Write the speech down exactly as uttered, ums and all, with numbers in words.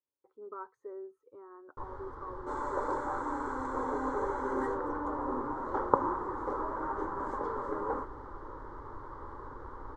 boxes and all these all these